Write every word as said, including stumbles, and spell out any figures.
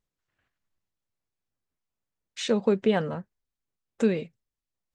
社会变了，对。